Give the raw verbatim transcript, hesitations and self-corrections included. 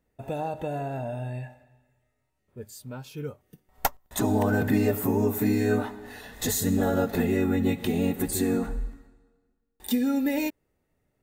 Bye bye. Let's smash it up. Don't wanna be a fool for you, just another player in your game for two. You make